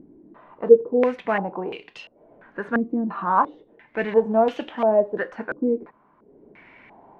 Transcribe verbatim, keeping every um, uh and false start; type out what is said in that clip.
It is caused by neglect. This may sound harsh, but it is no surprise that it typically